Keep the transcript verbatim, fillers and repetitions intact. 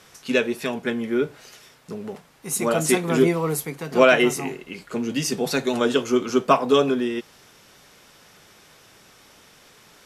qu'il avait fait en plein milieu. Donc bon. Et c'est voilà, comme ça que va je, vivre le spectateur. Voilà, et, et comme je dis, c'est pour ça qu'on va dire que je, je pardonne les...